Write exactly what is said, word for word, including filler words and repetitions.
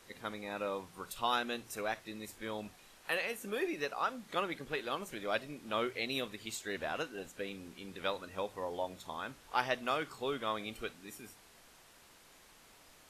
coming out of retirement to act in this film. And it's a movie that, I'm going to be completely honest with you, I didn't know any of the history about it, that it's been in development hell for a long time. I had no clue going into it that this is